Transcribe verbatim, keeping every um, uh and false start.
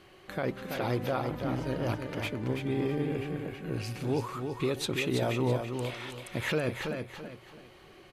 Krajda, jak to się mówi, z dwóch pieców się jadło chleb.